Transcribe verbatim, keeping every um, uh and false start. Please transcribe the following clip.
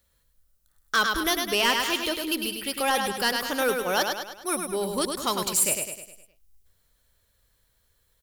আপোনাক বেয়া খাদ্যখিনি বিক্ৰী কৰা দোকানখনৰ ওপৰত মোৰ বহুত খং উঠিছে।